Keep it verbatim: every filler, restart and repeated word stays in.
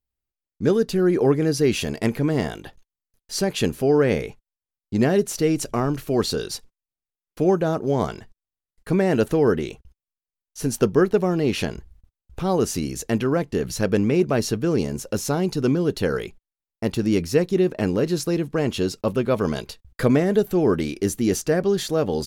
Military Organization and Command. Section four A. United States Armed Forces. four point one. Command Authority. Since the birth of our nation, policies and directives have been made by civilians assigned to the military and to the executive and legislative branches of the government. Command authority is the established levels